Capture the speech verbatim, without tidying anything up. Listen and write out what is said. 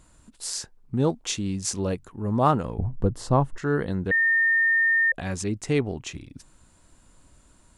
milk cheese like Romano, but softer and as a table cheese.